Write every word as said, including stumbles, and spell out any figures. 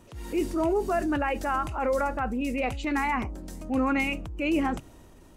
इस प्रोमो पर मलाइका अरोड़ा का भी रिएक्शन आया है। उन्होंने कई हंस